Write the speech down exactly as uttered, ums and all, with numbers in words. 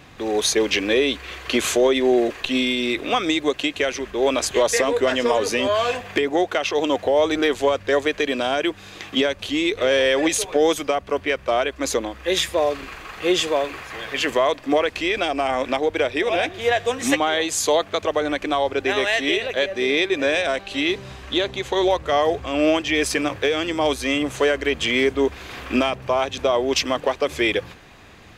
do seu Dinei, que foi o que um amigo aqui que ajudou na situação que o animalzinho pegou o cachorro no colo e levou até o veterinário. E aqui é o esposo da proprietária, como é seu nome? Regivaldo. Regivaldo. Regivaldo, que mora aqui na, na, na Rua Beira Rio, né? Aqui, é dono disso Mas aqui. Só que está trabalhando aqui na obra dele. Não, aqui, é dele, aqui, é, é dele, dele, né? Aqui. E aqui foi o local onde esse animalzinho foi agredido na tarde da última quarta-feira.